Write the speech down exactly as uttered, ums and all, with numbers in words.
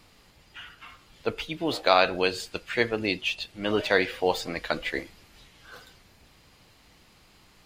The People's Guard was the privileged military force in the country.